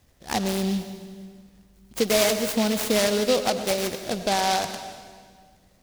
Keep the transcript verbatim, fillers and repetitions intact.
I mean, today I just want to share a little update about